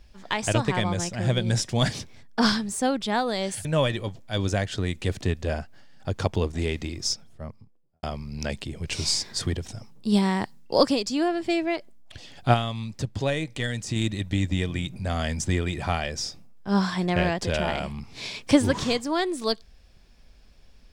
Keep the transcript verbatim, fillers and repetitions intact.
I, still I don't think have I missed. I haven't missed one. Oh, I'm so jealous. No, I, I was actually gifted uh, a couple of the A Ds from um, Nike, which was sweet of them. Yeah. Okay. Do you have a favorite? Um, to play, guaranteed, it'd be the Elite Nines, the Elite Highs. Oh, I never at, got to try. Because um, the kids ones look